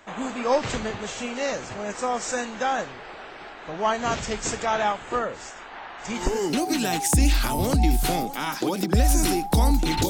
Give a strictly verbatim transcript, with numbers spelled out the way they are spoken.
who the Ultimate Machine is when it's all said and done. But why not take Sagat out first? No be like say I want the phone. Ah, what the blessings they come.